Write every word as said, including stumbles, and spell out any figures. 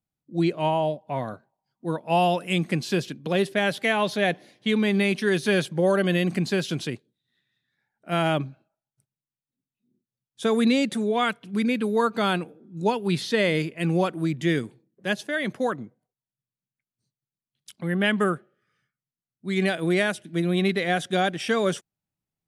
We all are. We're all inconsistent. Blaise Pascal said, human nature is this, boredom and inconsistency. Um, so we need to watch, we need to work on what we say and what we do. That's very important. Remember, we we ask we need to ask God to show us